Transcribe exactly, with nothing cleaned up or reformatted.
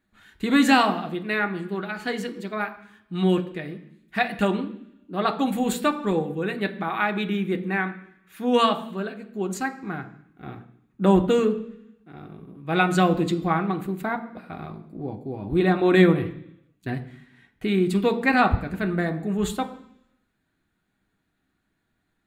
Thì bây giờ ở Việt Nam chúng tôi đã xây dựng cho các bạn một cái hệ thống, đó là Kung Fu Stock Pro với lại nhật báo i bê đê Việt Nam, phù hợp với lại cái cuốn sách mà à, đầu tư à, và làm giàu từ chứng khoán bằng phương pháp à, của của William O'Neill này. Đấy. Thì chúng tôi kết hợp cả cái phần mềm Kung Fu Stock